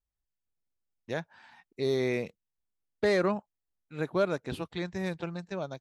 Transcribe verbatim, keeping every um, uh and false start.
¿ya? Eh, pero recuerda que esos clientes eventualmente van a